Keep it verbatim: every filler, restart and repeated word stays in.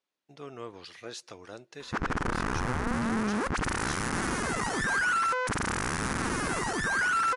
Creando nuevos restaurantes y negocios comunes.